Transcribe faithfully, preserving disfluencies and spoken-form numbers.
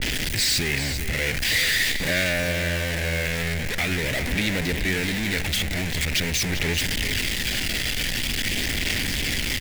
sempre. Eh, allora, prima di aprire le linee a questo punto facciamo subito lo